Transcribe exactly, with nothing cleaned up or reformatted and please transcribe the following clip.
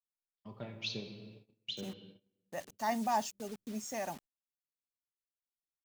Ok, percebo. percebo. Está em baixo, pelo que disseram,